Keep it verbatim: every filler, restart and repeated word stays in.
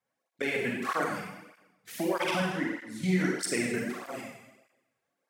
They had been praying. four hundred years they had been praying.